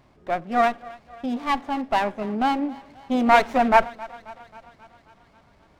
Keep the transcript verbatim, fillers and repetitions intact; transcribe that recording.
of York. He had ten thousand men. He marched them up